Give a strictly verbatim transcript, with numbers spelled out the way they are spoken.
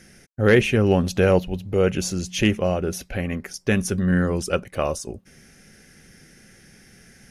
Horatio Lonsdale was Burgess's chief artist, painting extensive murals at the castle.